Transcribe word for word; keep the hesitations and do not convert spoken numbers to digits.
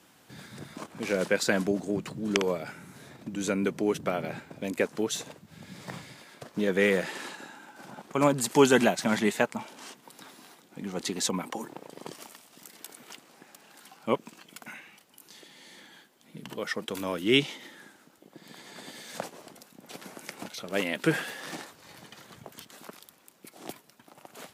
J'avais percé un beau gros trou, là, une douzaine de pouces par vingt-quatre pouces. Il y avait pas loin de dix pouces de glace quand je l'ai fait. Là. Fait que je vais tirer sur ma pôle. Hop. Les broches sont tournoyées. Je travaille un peu.